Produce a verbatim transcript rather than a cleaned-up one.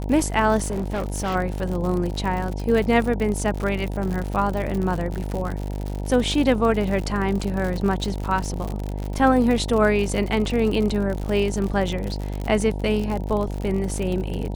Miss Allison felt sorry for the lonely child who had never been separated from her father and mother before, so she devoted her time to her as much as possible, telling her stories and entering into her plays and pleasures as if they had both been the same age.